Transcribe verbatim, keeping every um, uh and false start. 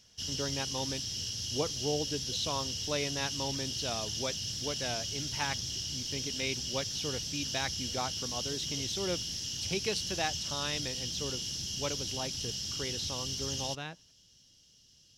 During that moment, what role did the song play in that moment? Uh, what what uh, impact you think it made? What sort of feedback you got from others? Can you sort of take us to that time and, and sort of what it was like to create a song during all that?